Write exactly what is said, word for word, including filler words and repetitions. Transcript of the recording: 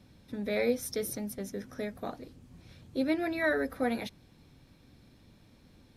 from various distances with clear quality. Even when you are recording a